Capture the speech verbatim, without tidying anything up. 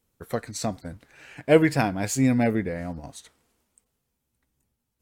or fucking something. Every time. I see him every day almost.